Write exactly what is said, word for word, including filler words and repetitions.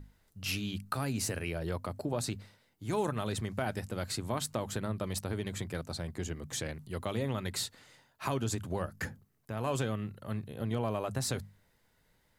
G. Kaiseria, joka kuvasi journalismin päätehtäväksi vastauksen antamista hyvin yksinkertaiseen kysymykseen, joka oli englanniksi How does it work? Tämä lause on, on, on jollain lailla tässä